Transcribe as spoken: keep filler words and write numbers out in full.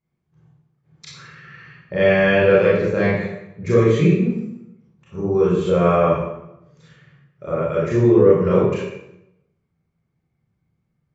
And I'd like to thank Joyce Eaton, who was uh, a jeweler of note